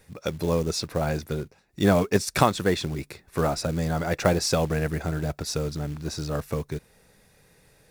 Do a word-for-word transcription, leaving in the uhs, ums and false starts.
blow the surprise, but you know, it's conservation week for us. I mean, I, I try to celebrate every hundred episodes, and I'm, this is our focus.